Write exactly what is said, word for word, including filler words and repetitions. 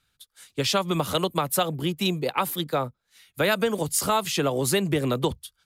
ישב במחנות מעצר בריטיים באפריקה, והיה בין רוצחיו של הרוזן ברנדוט,